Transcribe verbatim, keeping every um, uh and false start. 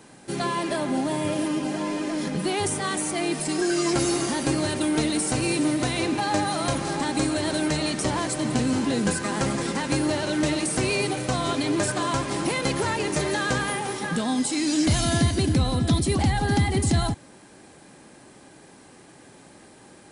Find a way. This I say to you. Have you ever really seen a rainbow? Have you ever really touched the blue, blue sky? Have you ever really seen a falling star? Hear me crying tonight. Don't you never let me go. Don't you ever let it show.